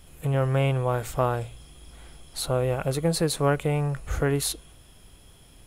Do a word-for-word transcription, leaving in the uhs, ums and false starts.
in your main Wi-Fi. So yeah, as you can see, it's working pretty